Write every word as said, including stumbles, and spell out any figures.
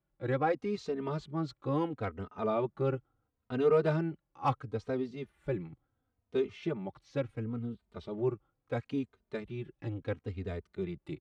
رٮ۪وٲیتی سیٚنِماہس منٛز کٲم کرنہٕ علاوٕ کٔر انورادھاہن اکھ دستاویزی فِلم تہٕ شےٚ مختصر فِلمن ہٕنٛز تصوُر، تحقیٖق، تحریر، اینکر تہٕ ہدایت کٲری تہِ۔